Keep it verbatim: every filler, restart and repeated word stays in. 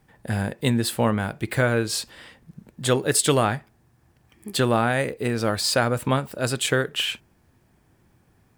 uh, in this format because it's July. July is our Sabbath month as a church.